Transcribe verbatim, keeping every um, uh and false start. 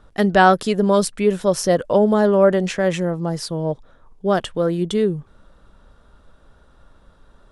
And Balki the most beautiful said, O my lord and treasure of my soul, what will you do?